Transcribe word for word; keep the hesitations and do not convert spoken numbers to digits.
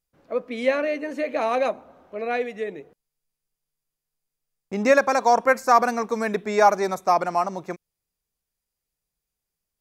അപ്പോൾ P R ഏജൻസിയൊക്കെ ആകാം പിണറായി വിജയന്. ഇന്ത്യയിലെ പല കോർപ്പറേറ്റ് സ്ഥാപനങ്ങൾക്കും വേണ്ടി പി ആർ ചെയ്യുന്ന സ്ഥാപനമാണ് മുഖ്യമന്ത്രി.